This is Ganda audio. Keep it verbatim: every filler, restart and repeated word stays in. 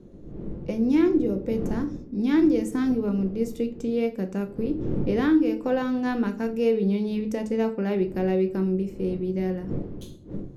Ennyanja Opeta nnyanja esangibwa mu disitulikiti y'e Katakwi era ng'ekola ng'amaka g'ebinyonyi ebitatera kulabikalabika mu bifo ebirala.